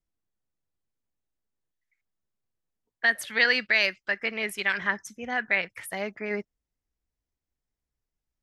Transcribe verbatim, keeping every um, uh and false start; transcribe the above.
That's really brave, but good news, you don't have to be that brave because I agree with